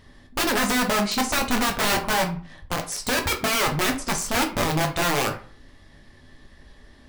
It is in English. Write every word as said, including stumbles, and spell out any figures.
Then it was over. She said to her boyfriend, "That stupid man wants to sleep by your door."